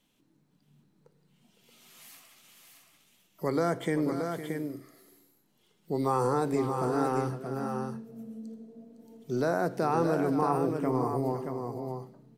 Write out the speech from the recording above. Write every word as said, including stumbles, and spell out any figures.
ولكن ولكن ومع هذه القناعة لا أتعامل معه كما هو